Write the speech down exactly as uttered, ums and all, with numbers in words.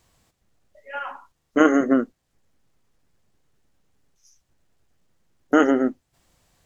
हम्म हम्म हम्म हम्म हम्म हम्म।